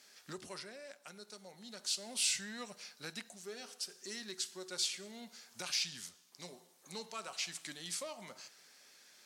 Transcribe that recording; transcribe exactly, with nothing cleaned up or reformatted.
Le projet a notamment mis l'accent sur la découverte et l'exploitation d'archives. Non, non pas d'archives cunéiformes,